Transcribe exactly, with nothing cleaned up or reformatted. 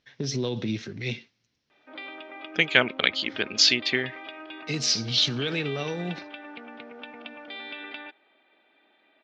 It's low B for me. I think I'm gonna keep it in C tier. It's just really low.